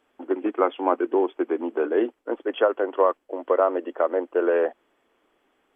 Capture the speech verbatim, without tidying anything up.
gândit la suma de două sute de mii de lei, în special pentru a cumpăra medicamentele